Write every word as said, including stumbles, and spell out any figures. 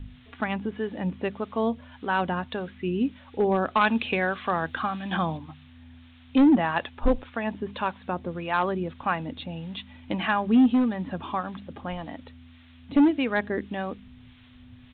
Francis's encyclical Laudato Si, or On Care for Our Common Home. In that, Pope Francis talks about the reality of climate change and how we humans have harmed the planet. Timothy Reckert notes,